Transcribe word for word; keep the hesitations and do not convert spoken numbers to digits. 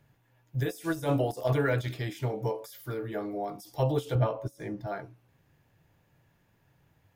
This resembles other educational books for young ones published about the same time.